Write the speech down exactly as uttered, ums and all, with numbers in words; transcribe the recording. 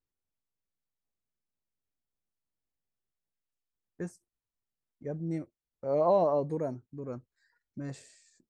اسم. يا ابني اه اه آه، دور انا دور انا. ماشي.